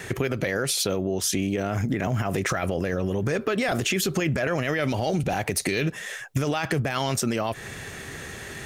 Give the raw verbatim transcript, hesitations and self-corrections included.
They play the Bears, so we'll see, uh, you know, how they travel there a little bit. But yeah, the Chiefs have played better. Whenever you have Mahomes back, it's good. The lack of balance in the offense